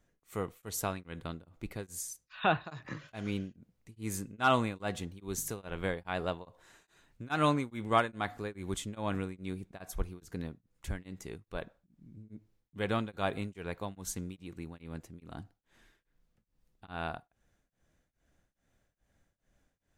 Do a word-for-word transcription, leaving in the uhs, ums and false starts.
for, for selling Redondo because, I mean, he's not only a legend, he was still at a very high level. Not only we brought in Makelele, which no one really knew he, that's what he was going to turn into, but Redondo got injured like almost immediately when he went to Milan. Uh,